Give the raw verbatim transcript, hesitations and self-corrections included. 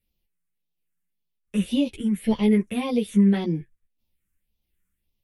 Er hielt ihn für einen ehrlichen Mann.